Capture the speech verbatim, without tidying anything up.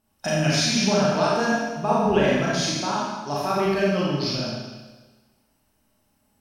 En Narcís Bonaplata va voler emancipar la fàbrica andalusa.